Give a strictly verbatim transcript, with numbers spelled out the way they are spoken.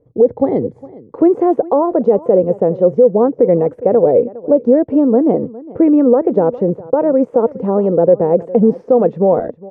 with Quince. Quince has all the jet-setting essentials you'll want for your next getaway, like European linen, premium luggage options, buttery soft Italian leather bags, and so much more.